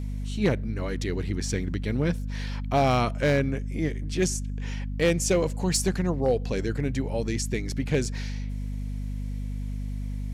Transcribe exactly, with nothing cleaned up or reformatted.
he had no idea what he was saying to begin with. Uh, and you know, just, and so of course they're going to role play. They're going to do all these things because